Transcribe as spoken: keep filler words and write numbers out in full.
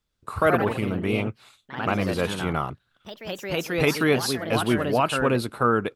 incredible human being. My name is S G Anon. Patriots, Patriots, Patriots, as we've watched what has occurred